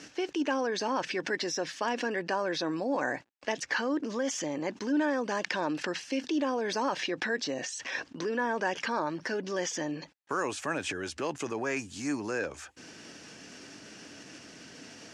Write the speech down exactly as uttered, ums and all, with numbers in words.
fifty dollars off your purchase of five hundred dollars or more. That's code LISTEN at Blue Nile dot com for fifty dollars off your purchase. Blue Nile dot com, code LISTEN. Burrow's furniture is built for the way you live.